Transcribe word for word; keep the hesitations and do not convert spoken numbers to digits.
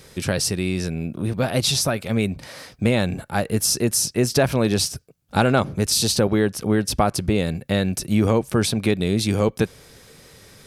Tri-Cities, and we, but it's just like, I mean, man, I, it's it's it's definitely just, I don't know, it's just a weird weird spot to be in, and you hope for some good news. You hope that